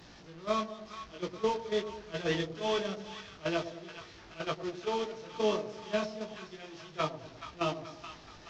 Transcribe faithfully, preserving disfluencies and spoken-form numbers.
Saludamos a los profes, a las directoras, a las, a las profesoras, a todas. Gracias porque la visitamos. Vamos.